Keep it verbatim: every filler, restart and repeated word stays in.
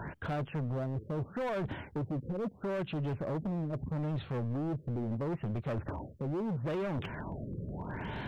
cut your grain so short. If you cut it short, you're just opening up openings for weeds to be invasive, because the weeds, they don't